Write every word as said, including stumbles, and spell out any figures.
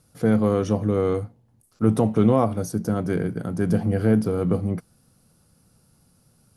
faire euh, genre le, le Temple Noir. Là, c'était un des, un des derniers raids euh, Burning.